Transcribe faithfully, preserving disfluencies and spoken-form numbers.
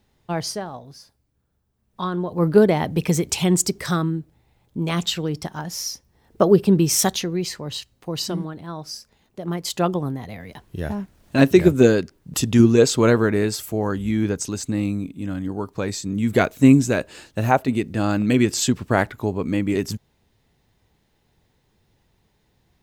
ourselves on what we're good at because it tends to come naturally to us, but we can be such a resource for someone mm-hmm. else that might struggle in that area. Yeah. yeah. And I think yeah. of the to-do list, whatever it is for you that's listening, you know, in your workplace, and you've got things that, that have to get done. Maybe it's super practical, but maybe it's